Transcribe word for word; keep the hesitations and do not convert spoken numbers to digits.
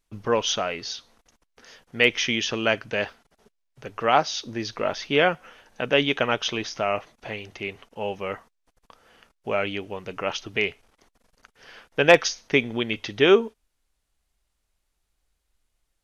brush size. Make sure you select the the grass, this grass here, and then you can actually start painting over where you want the grass to be. The next thing we need to do